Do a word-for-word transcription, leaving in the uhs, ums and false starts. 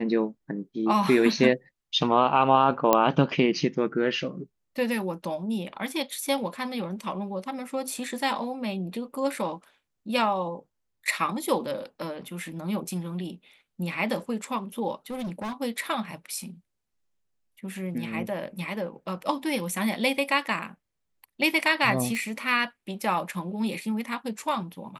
就很低，就有一哦，些什么阿猫阿狗啊都可以去做歌手了。对对，我懂你。而且之前我看到有人讨论过，他们说，其实，在欧美，你这个歌手要长久的，呃，就是能有竞争力，你还得会创作，就是你光会唱还不行，就是你还嗯，得，你还得，呃，哦，对，我想起来，Lady Gaga，Lady Gaga 其哦，实她比较成功，也是因为她会创作嘛。